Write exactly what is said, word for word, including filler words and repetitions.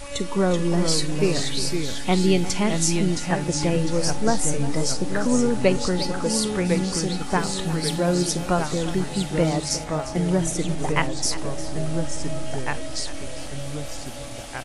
to grow less fierce, and the intense heat of the day was lessened as the cooler vapors of the springs and fountains rose above their leafy beds and rested in the atmosphere.